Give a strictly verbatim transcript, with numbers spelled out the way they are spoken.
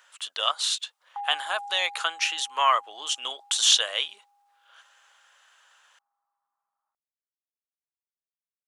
to dust, and have their country's marbles naught to say?